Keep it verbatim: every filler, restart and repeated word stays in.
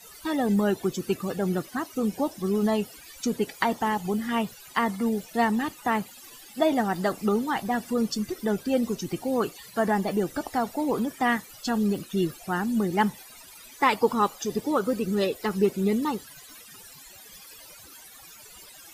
Theo lời mời của Chủ tịch Hội đồng lập pháp Vương quốc Brunei, Chủ tịch i pê a bốn mươi hai Abdul Rahmat Tai, đây là hoạt động đối ngoại đa phương chính thức đầu tiên của Chủ tịch Quốc hội và đoàn đại biểu cấp cao Quốc hội nước ta trong nhiệm kỳ khóa mười lăm. Tại cuộc họp, Chủ tịch Quốc hội Vương Đình Huệ đặc biệt nhấn mạnh